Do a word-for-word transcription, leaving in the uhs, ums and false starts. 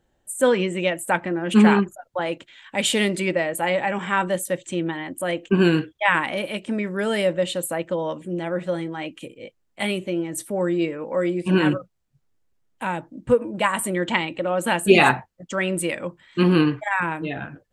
still easy to get stuck in those mm-hmm. traps of like, I shouldn't do this. I, I don't have this fifteen minutes. Like, mm-hmm. yeah, it, it can be really a vicious cycle of never feeling like anything is for you, or you can mm-hmm. never uh, put gas in your tank. It always has to yeah. be, it drains you. Mm-hmm. Yeah. Yeah.